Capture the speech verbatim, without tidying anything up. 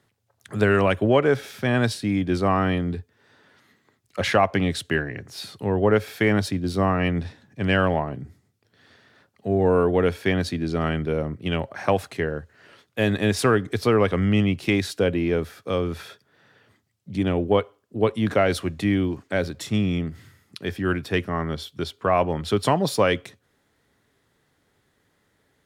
they're like, what if Fantasy designed a shopping experience? Or what if Fantasy designed an airline? Or what if Fantasy designed, um, you know, healthcare? And and it's sort of it's sort of like a mini case study of of you know what what you guys would do as a team if you were to take on this this problem. So it's almost like